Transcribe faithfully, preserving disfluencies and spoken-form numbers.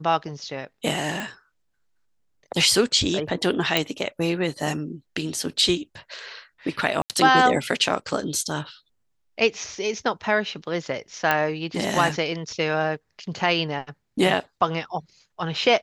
bargain strip. Yeah. They're so cheap. Like, I don't know how they get away with um being so cheap. We quite often well, go there for chocolate and stuff. It's it's not perishable, is it? So you just yeah. waz it into a container, yeah, bung it off on a ship,